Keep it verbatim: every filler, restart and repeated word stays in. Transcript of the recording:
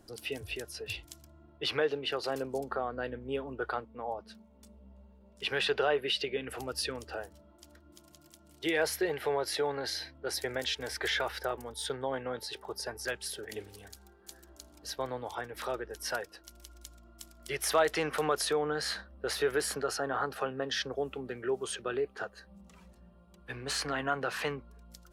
vierundvierzig. Ich melde mich aus einem Bunker an einem mir unbekannten Ort. Ich möchte drei wichtige Informationen teilen. Die erste Information ist, dass wir Menschen es geschafft haben, uns zu neunundneunzig Prozent selbst zu eliminieren. Es war nur noch eine Frage der Zeit. Die zweite Information ist, dass wir wissen, dass eine Handvoll Menschen rund um den Globus überlebt hat. Wir müssen einander finden.